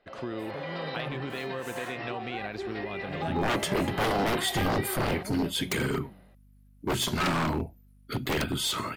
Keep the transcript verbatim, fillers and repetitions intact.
crew. I knew who they were, but they didn't know me, and I just really wanted them to like me. What had been next to him five minutes ago was now at the other side.